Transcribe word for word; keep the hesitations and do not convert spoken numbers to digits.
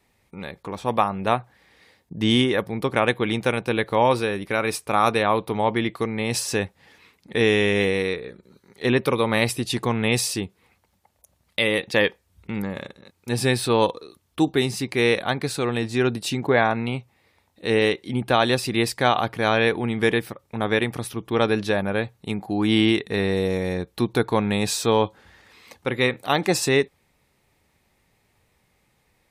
eh, con la sua banda di appunto creare quell'internet delle cose, di creare strade, automobili connesse, e elettrodomestici connessi, e cioè mh, nel senso, tu pensi che anche solo nel giro di cinque anni eh, in Italia si riesca a creare un vera, una vera infrastruttura del genere in cui eh, tutto è connesso, perché anche se